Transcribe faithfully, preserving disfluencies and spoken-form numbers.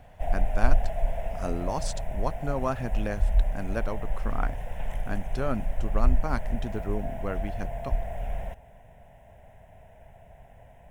At that, I lost what Noah had left and let out a cry and turned to run back into the room where we had talked.